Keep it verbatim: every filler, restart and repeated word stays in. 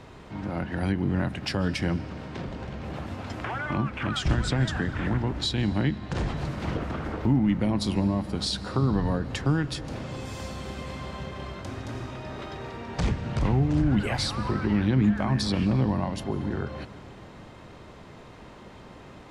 God, here, I think we're gonna have to charge him. Well, let's try side scraping. We're about the same height. Ooh, he bounces one off this curve of our turret. Oh, yes, we're doing him. He bounces another one off us. Boy, we are